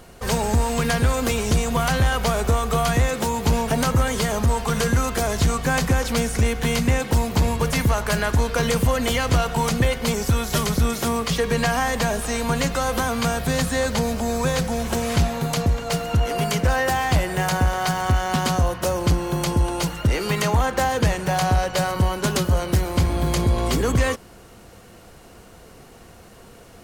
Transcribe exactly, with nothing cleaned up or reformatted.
California back would make me so so so so. She been a hide and see money cover my face. E gungu, e gungu. Emi ni dollar na oba o. Emi ni water benda da mondo lo for me. You no get.